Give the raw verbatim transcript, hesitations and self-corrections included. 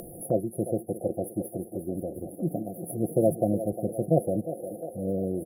Wicesekretarz Katolickiej Przeglądowej. Jeszcze raz Panu przepraszam.